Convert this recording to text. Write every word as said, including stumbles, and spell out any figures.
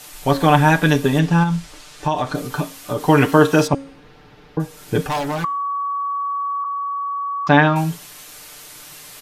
What's going to happen at the end time? Paul, according to First Thessalonians, that Paul wrote sound